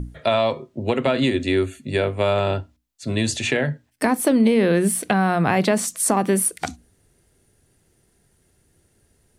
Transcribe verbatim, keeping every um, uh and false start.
Uh, what about you? Do you have, you have uh, some news to share? Got some news. Um, I just saw this